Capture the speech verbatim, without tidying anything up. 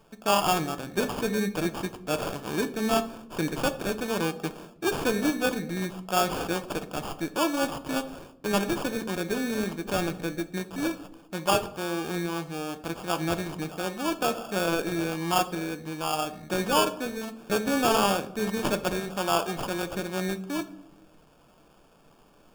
яка народився він тридцять першого лютого сімдесят третього року у селі Вербівська, що в Черкаській області. Народився він у родині звичайних робітників. Батько у нього працював на різних роботах, і мати була дояркою. Родина пізніше переїхала у село Червоний Кут.